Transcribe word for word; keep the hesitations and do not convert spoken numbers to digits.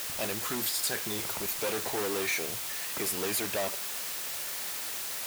An improved technique with better correlation is laser dot